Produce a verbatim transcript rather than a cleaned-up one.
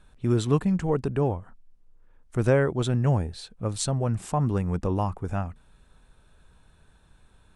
He was looking toward the door, for there was a noise of someone fumbling with the lock without.